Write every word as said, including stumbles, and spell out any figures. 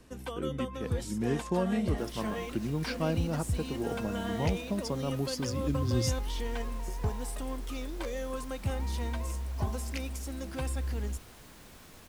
irgendwie per E-Mail vornehmen, sodass man ein Kündigungsschreiben gehabt hätte, wo auch meine Nummer auftaucht, sondern musste sie im System.